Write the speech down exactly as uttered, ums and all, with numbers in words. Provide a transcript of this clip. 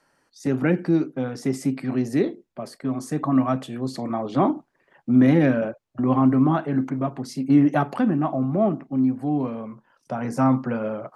C'est vrai que euh, c'est sécurisé parce qu'on sait qu'on aura toujours son argent, mais euh, le rendement est le plus bas possible. Et après, maintenant, on monte au niveau, euh, par exemple, euh,